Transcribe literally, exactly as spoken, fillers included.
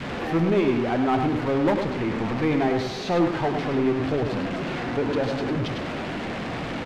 For me, and I think for a lot of people, the V and A is so culturally important that just